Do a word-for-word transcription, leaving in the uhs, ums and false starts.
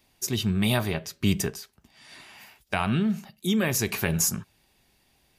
Mehrwert bietet. Dann E-Mail-Sequenzen.